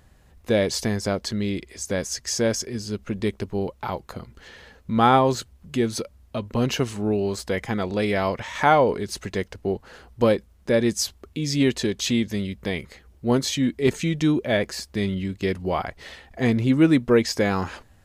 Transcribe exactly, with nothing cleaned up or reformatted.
that stands out to me is that success is a predictable outcome. Miles gives a bunch of rules that kind of lay out how it's predictable, but that it's easier to achieve than you think. Once you, if you do X, then you get Y. And he really breaks down